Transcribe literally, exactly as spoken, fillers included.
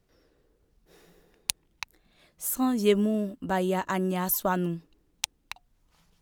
Sangye mu baya anya swanu.